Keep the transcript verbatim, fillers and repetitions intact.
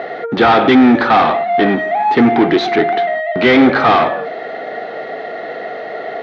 Jadingkha in Thimphu district, Gengkha